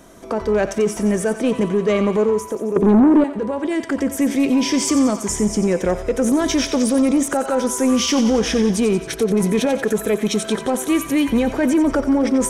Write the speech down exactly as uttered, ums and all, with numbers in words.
которые ответственны за треть наблюдаемого роста уровня моря, добавляют к этой цифре еще семнадцать сантиметров. Это значит, что в зоне риска окажется еще больше людей. Чтобы избежать катастрофических последствий, необходимо как можно